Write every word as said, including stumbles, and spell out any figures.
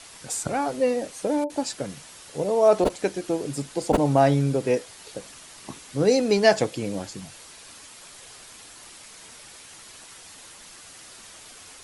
それはね、それは確かに。俺はどっちかというとずっとそのマインドで無意味な貯金はします。